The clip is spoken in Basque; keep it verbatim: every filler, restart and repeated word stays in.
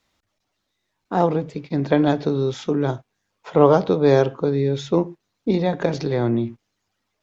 Aurretik entrenatu duzula frogatu beharko diozu irakasle honi.